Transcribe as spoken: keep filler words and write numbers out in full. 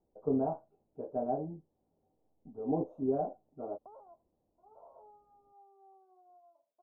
comarque catalane de Montsià dans la